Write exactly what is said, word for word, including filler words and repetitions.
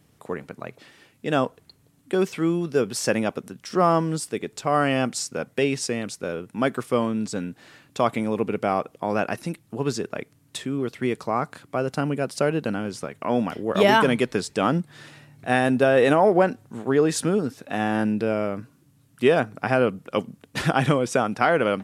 recording, but like, you know, go through the setting up of the drums, the guitar amps, the bass amps, the microphones, and talking a little bit about all that. I think, what was it, like two or three o'clock by the time we got started? And I was like, oh my word, yeah. are we going to get this done? And uh, it all went really smooth. And uh, yeah, I had a, a I know I sound tired of it.